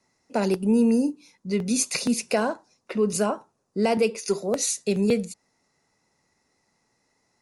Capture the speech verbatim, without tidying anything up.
par les gminy de Bystrzyca Kłodzka, Ladek-Zdrój et Miedzi.